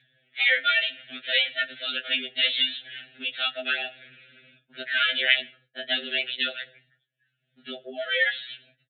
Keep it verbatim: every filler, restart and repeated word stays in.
Hey everybody, on today's episode of Cleaning Dishes, we talk about the conjuring, the devil may be doing, the warriors,